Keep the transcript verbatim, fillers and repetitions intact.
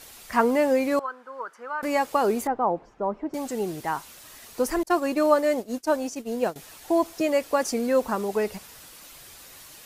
강릉의료원도 재활의학과 의사가 없어 휴진 중입니다. 또 삼척의료원은 이천이십이 년 호흡기 내과 진료 과목을 개...